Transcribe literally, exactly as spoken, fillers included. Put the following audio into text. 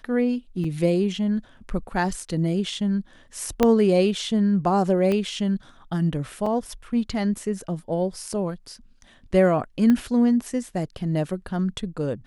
trickery, evasion, procrastination, spoliation, botheration, under false pretenses of all sorts. There are influences that can never come to good.